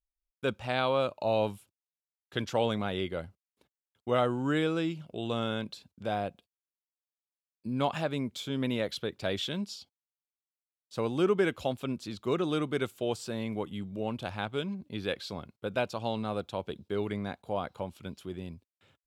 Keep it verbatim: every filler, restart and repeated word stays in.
the power of controlling my ego, where I really learned that not having too many expectations. So a little bit of confidence is good. A little bit of foreseeing what you want to happen is excellent. But that's a whole nother topic, building that quiet confidence within.